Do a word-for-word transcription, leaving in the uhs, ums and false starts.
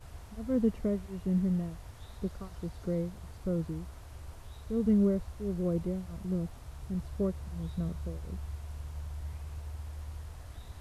Never the treasures in her nest, the cautious grave exposes, building where schoolboy dare not look, and sportsman is not bold.